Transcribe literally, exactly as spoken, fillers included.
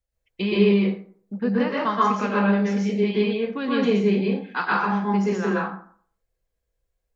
Et peut-être en psychologue, même si c'était pour les aider à affronter cela.